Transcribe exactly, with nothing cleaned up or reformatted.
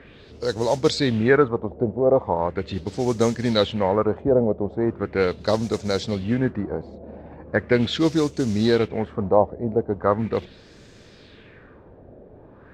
Ek wil amper sê meer as wat ons tevore gehad het. Jy byvoorbeeld dink aan die nasionale regering wat ons het wat 'n Government of National Unity is. Ek dink soveel te meer dat ons vandag eintlik 'n Government of